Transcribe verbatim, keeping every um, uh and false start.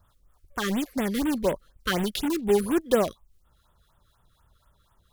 পানীত নানামিব, পানীখিনি বহুত দ।